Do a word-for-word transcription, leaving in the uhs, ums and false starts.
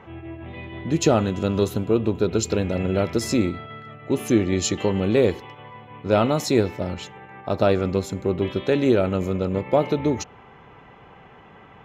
Dyqanit vendosin produkte të shtrenjta në lartësi, ku syri shikon më lehtë, dhe anasje thashtë, ata i vendosin produktet e lira në vende më pak të dukshme.